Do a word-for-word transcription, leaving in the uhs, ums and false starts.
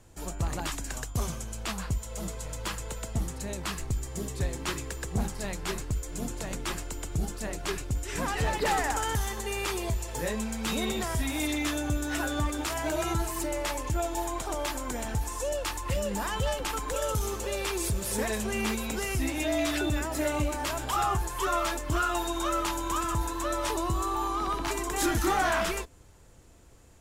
like, uh, uh, Wu-Tang with it, Wu-Tang with it, Wu-Tang with it, Wu-Tang with it, Wu-Tang with it. I like yeah. money. Let me see you. I like my drove home rats. And I like the movies. So let me see you take off your clothes. To grab.